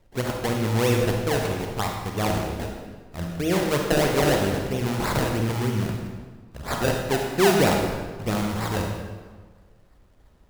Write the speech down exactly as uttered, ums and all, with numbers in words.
Just when the noise of filtering across the yard, and field before yard came suddenly green. Just the two guys down the slip.